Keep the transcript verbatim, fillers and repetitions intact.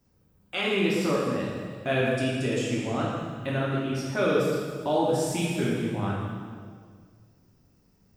any assortment of deep dish you want, and on the East Coast, all the seafood you want.